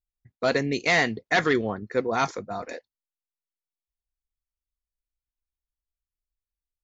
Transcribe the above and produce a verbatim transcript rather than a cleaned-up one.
but in the end, everyone could laugh about it.